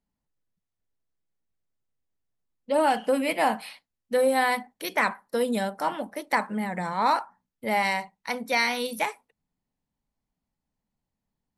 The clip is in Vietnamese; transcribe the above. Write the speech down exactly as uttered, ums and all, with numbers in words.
Đúng rồi, tôi biết rồi. Tôi à, cái tập tôi nhớ có một cái tập nào đó là anh trai Jack